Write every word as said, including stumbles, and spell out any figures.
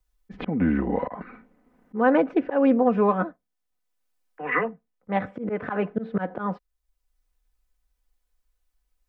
Question du jour. Mohamed Sifaoui, bonjour. Bonjour. Merci d'être avec nous ce matin.